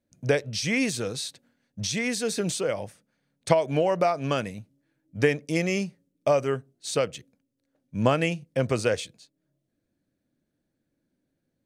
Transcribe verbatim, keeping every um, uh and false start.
that Jesus, Jesus himself talked more about money than any other subject, money and possessions.